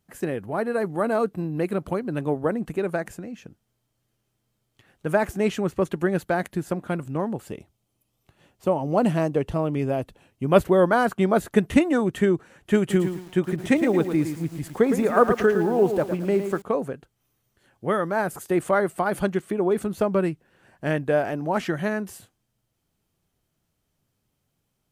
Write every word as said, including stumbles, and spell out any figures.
vaccinated? Why did I run out and make an appointment and go running to get a vaccination? The vaccination was supposed to bring us back to some kind of normalcy. So on one hand, they're telling me that you must wear a mask, you must continue to to to, to, to continue with these with these crazy arbitrary rules that we made for COVID. Wear a mask, stay five five hundred feet away from somebody, and uh, and wash your hands.